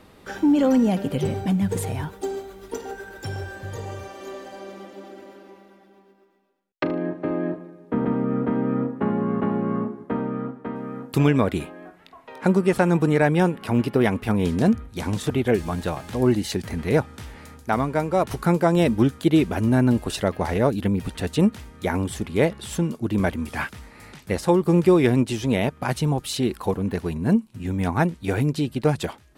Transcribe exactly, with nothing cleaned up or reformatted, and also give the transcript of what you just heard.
흥미로운 이야기들을 만나보세요. 두물머리. 한국에 사는 분이라면 경기도 양평에 있는 양수리를 먼저 떠올리실 텐데요. 남한강과 북한강의 물길이 만나는 곳이라고 하여 이름이 붙여진 양수리의 순우리말입니다. 네, 서울 근교 여행지 중에 빠짐없이 거론되고 있는 유명한 여행지이기도 하죠.